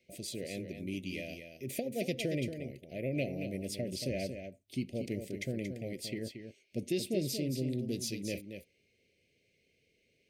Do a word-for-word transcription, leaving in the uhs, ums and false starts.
officer and the media. It felt like a turning point. I don't know. I mean, it's hard to say. I keep hoping for turning points here, but this one seemed a little bit significant.